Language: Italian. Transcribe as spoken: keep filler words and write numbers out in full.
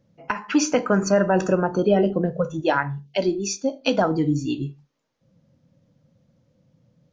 Acquista e conserva altro materiale come quotidiani, riviste ed audiovisivi.